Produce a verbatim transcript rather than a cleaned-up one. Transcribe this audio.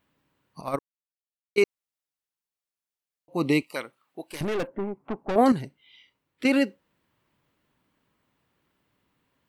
और को देखकर वो कहने लगते हैं, तू कौन है? तेरे